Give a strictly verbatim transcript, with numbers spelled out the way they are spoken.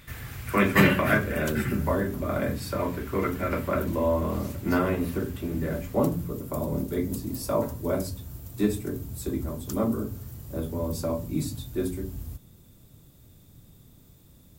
twenty twenty-five as required by South Dakota Codified Law nine thirteen dash one for the following vacancies: Southwest District City Council member, as well as Southeast District